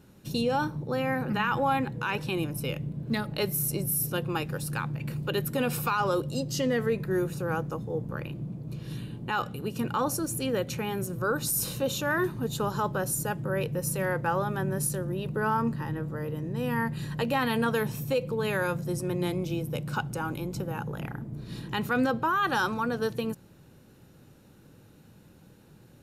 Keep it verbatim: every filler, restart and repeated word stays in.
Kia layer, mm-hmm. that one, I can't even see it. No. It's, it's like microscopic, but it's going to follow each and every groove throughout the whole brain. Now, we can also see the transverse fissure, which will help us separate the cerebellum and the cerebrum, kind of right in there. Again, another thick layer of these meninges that cut down into that layer. And from the bottom, one of the things